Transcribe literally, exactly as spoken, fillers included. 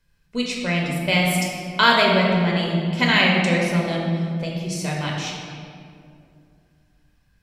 Which brand is best? Are they worth the money? Can I overdose on them? Thank you so much.